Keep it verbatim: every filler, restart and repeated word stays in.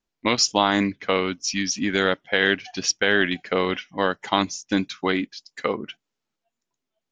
Most line codes use either a paired disparity code or a constant weight code.